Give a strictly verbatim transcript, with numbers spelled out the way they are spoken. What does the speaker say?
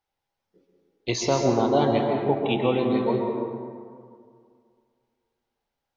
Ezaguna da neguko kirolen egoitza.